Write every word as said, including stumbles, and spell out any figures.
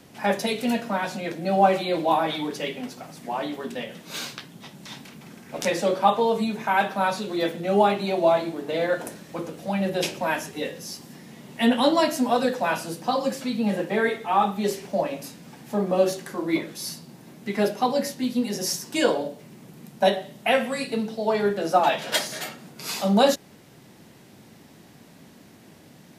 have taken a class and you have no idea why you were taking this class, why you were there? Okay, so a couple of you have had classes where you have no idea why you were there, what the point of this class is. And unlike some other classes, public speaking is a very obvious point for most careers. Because public speaking is a skill that every employer desires. Unless